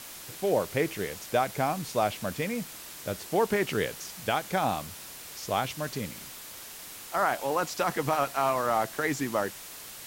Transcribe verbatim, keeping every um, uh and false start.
four patriots dot com slash martini. That's four patriots dot com slash martini. All right, well, let's talk about our uh, crazy Martini.